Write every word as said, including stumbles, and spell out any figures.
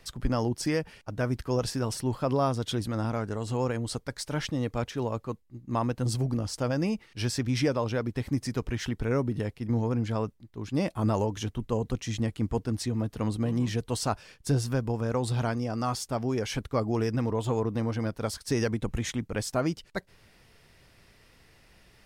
skupina Lucie a David Koller si dal slúchadlá, začali sme nahrávať rozhovor, jemu sa tak strašne nepáčilo, ako máme ten zvuk nastavený, že si vyžiadal, že aby technici to prišli prerobiť. A keď mu hovorím, že ale to už nie je analóg, že tu to otočíš nejakým potenciometrom, zmeníš, že to sa cez webové rozhrania nastavuje všetko a kvôli jednému rozhovoru nemôžem ja teraz chcieť, aby to prišli prestaviť. Tak